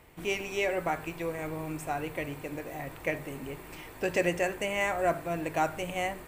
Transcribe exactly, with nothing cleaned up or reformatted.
के लिए, और बाकी जो है वो हम सारे कड़ी के अंदर ऐड कर देंगे। तो चले चलते हैं और अब लगाते हैं